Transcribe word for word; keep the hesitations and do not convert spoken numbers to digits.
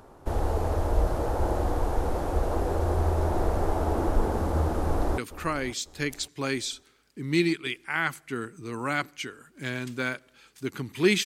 Of Christ takes place immediately after the rapture, and that the completion